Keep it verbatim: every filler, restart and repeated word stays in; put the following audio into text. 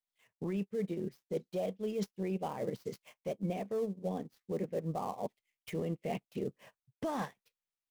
reproduce the deadliest three viruses that never once would have evolved to infect you. But